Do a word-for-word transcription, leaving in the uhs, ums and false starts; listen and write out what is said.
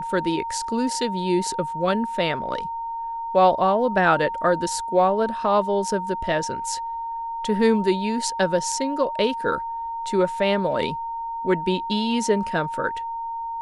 for the exclusive use of one family, while all about it are the squalid hovels of the peasants, to whom the use of a single acre to a family would be ease and comfort.